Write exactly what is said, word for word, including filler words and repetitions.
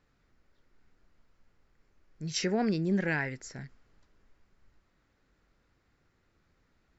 ничего мне не нравится